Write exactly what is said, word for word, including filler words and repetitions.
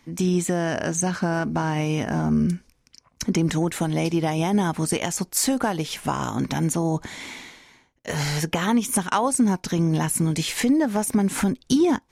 diese Sache bei ähm, dem Tod von Lady Diana, wo sie erst so zögerlich war und dann so äh, gar nichts nach außen hat dringen lassen. Und ich finde, was man von ihr